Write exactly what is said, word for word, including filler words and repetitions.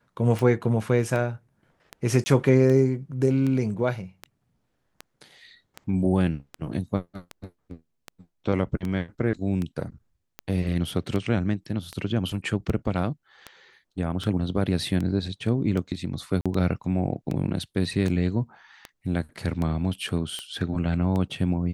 ¿Cómo fue, cómo fue esa, ese choque de- del lenguaje? Bueno, en cuanto a la primera pregunta, eh, nosotros realmente, nosotros llevamos un show preparado, llevamos algunas variaciones de ese show y lo que hicimos fue jugar como, como una especie de Lego en la que armábamos shows según la noche,